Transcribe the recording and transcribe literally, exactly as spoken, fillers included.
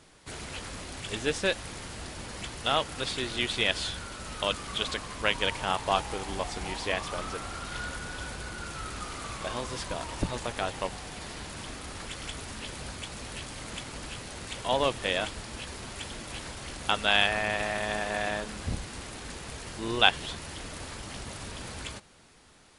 Is this it? No, this is U C S. Or just a regular car park with lots of U C S vans in. What the hell's this guy? What the hell's that guy from? All up here. And then... left.